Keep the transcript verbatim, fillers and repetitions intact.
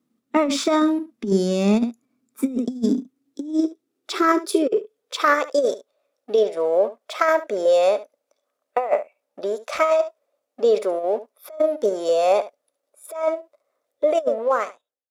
二声别，字义一，差距、差异，例如差别；二，离开，例如分别；三，另外。